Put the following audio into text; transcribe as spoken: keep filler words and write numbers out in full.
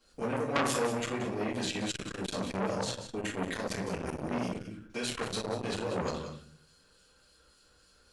Whenever one says which we believe is used to prove something else, which we consequently believe, this principle is well relevant.